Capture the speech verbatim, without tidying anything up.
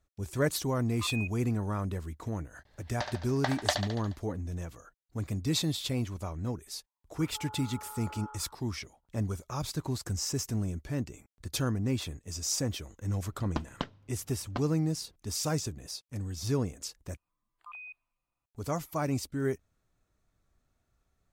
With threats to our nation waiting around every corner, adaptability is more important than ever. When conditions change without notice, quick strategic thinking is crucial. And with obstacles consistently impending, determination is essential in overcoming them. It's this willingness, decisiveness, and resilience that... With our fighting spirit...